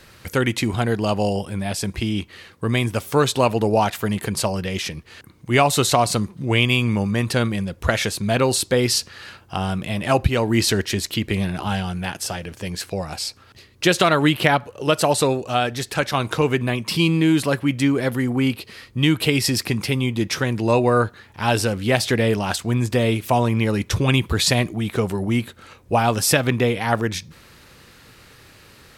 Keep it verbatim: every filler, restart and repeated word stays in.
thirty-two hundred level in the S and P remains the first level to watch for any consolidation. We also saw some waning momentum in the precious metals space, um, and L P L Research is keeping an eye on that side of things for us. Just on a recap, let's also uh, just touch on COVID nineteen news like we do every week. New cases continued to trend lower as of yesterday, last Wednesday, falling nearly twenty percent week over week, while the seven-day average